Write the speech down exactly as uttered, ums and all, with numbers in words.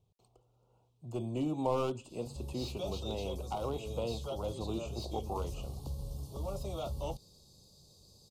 The new merged institution was named Irish Bank Resolution Corporation. We want to think about open